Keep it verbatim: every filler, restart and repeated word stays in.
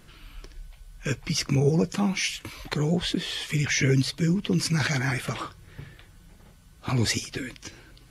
etwas gemalt hast, grosses, vielleicht schönes Bild und es nachher einfach «Hallo, sie dort».